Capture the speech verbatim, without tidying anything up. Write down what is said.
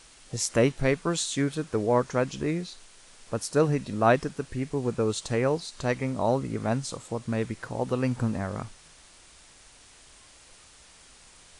His state papers suited the war tragedies, but still he delighted the people with those tales, tagging all the events of what may be called the Lincoln era.